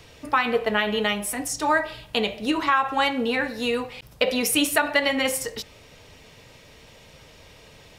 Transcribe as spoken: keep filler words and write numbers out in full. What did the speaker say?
Find at the ninety-nine cent store, and if you have one near you, if you see something in this